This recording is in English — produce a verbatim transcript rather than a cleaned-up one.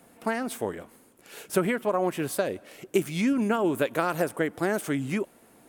plans for you. So here's what I want you to say. If you know that God has great plans for you, you